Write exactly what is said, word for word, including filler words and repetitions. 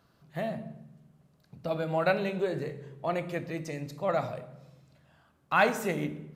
হ্যাঁ, তবে মডার্ন ল্যাঙ্গুয়েজে অনেক ক্ষেত্রেই চেঞ্জ করা হয়। I said